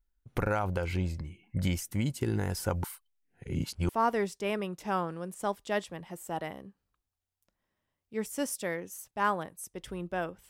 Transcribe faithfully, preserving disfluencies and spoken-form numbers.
Правда жизни, действительное событие. Father's damning tone when self-judgment has set in. Your sisters balance between both.